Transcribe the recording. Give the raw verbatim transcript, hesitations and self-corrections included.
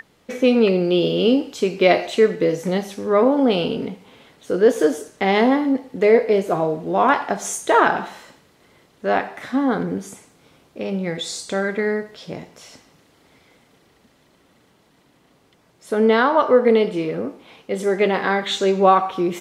Everything you need to get your business rolling. So this is, and there is a lot of stuff that comes in your starter kit. So now what we're going to do is we're going to actually walk you